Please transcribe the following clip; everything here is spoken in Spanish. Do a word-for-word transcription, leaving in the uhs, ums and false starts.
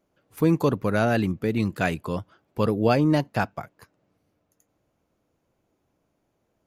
Fue incorporada al Imperio incaico por Huayna Cápac.